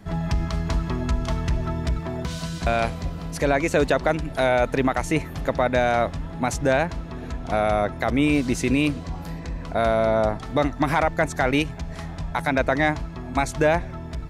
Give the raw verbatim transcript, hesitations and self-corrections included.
Uh, sekali lagi saya ucapkan uh, terima kasih kepada Mazda. Uh, kami di sini uh, mengharapkan sekali akan datangnya Mazda